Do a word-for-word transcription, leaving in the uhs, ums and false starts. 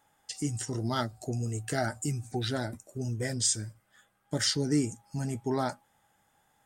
informar, comunicar, imposar, convèncer, persuadir, manipular